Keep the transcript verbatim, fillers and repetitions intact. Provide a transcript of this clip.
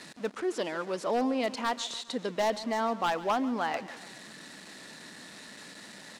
The prisoner was only attached to the bed now by one leg.